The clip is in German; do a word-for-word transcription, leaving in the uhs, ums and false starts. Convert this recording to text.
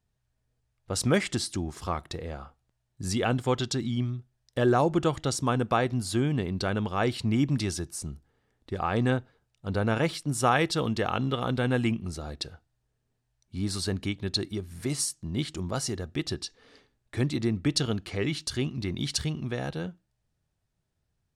»Was möchtest du?« fragte er. Sie antwortete ihm: »Erlaube doch, dass meine beiden Söhne in deinem Reich neben dir sitzen, der eine an deiner rechten Seite und der andere an deiner linken Seite.« Jesus entgegnete: »Ihr wisst nicht, um was ihr da bittet. Könnt ihr den bitteren Kelch trinken, den ich trinken werde?«